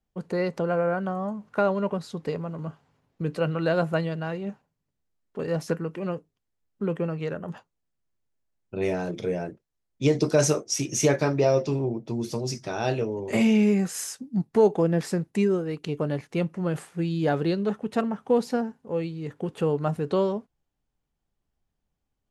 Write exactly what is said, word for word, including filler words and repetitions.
Ustedes, esto, bla, bla, bla, no. Cada uno con su tema nomás. Mientras no le hagas daño a nadie, puede hacer lo que uno, lo que uno quiera nomás. Real, real. Y en tu caso, ¿sí, sí ha cambiado tu, tu gusto musical o...? Es un poco en el sentido de que con el tiempo me fui abriendo a escuchar más cosas. Hoy escucho más de todo.